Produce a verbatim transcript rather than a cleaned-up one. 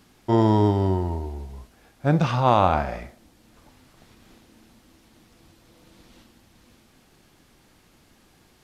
Ooh, and high.